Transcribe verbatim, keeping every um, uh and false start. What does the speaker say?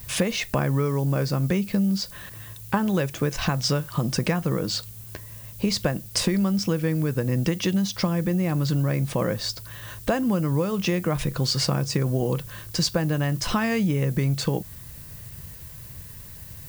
fished by rural Mozambicans, and lived with Hadza hunter-gatherers. He spent two months living with an indigenous tribe in the Amazon rainforest, then won a Royal Geographical Society award to spend an entire year being taught